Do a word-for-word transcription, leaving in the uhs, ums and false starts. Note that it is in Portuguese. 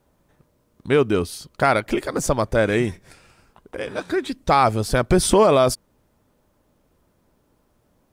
Meu Deus. Cara, clica nessa matéria aí. É inacreditável, assim. A pessoa, ela...